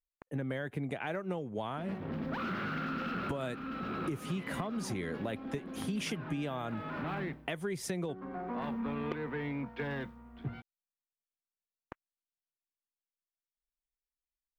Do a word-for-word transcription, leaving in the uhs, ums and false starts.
an American guy. I don't know why, but if he comes here, like the, he should be on Night every single of the Living Dead.